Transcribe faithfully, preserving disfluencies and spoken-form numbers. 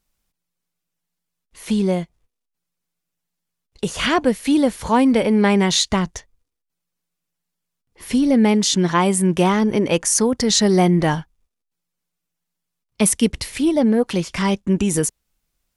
Viele. Ich habe viele Freunde in meiner Stadt. Viele Menschen reisen gern in exotische Länder. Es gibt viele Möglichkeiten, dieses